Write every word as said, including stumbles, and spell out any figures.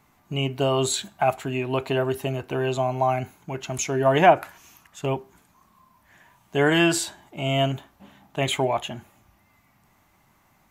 need those after you look at everything that there is online, which I'm sure you already have. So there it is, and thanks for watching.